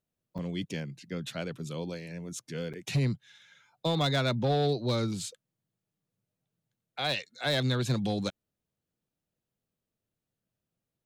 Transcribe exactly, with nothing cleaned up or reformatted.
on a weekend to go try their pozole, and it was good. It came, oh my God, that bowl was, I I have never seen a bowl that